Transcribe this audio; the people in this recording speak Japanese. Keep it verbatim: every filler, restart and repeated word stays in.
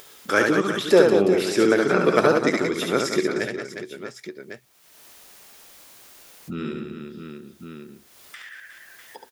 ガイドブック自体も必要なくなるのかなっていう気もしますけどね。うん。